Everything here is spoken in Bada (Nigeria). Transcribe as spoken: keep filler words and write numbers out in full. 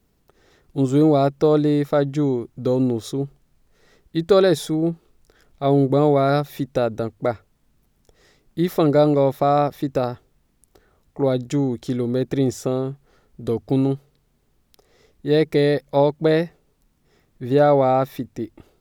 Nzoin wa tɔ́lé fájó dɔ́ nusú. Itɔ́lɛ́ sú awun gbáŋ wa fita dan kpa. Ifanga ŋgɔ fa fita klwa jó kilomɛtri nsáŋ dɔ kúnú. Yɛ́kɛ́ ɔ́kpɛ́ vyá wa fite.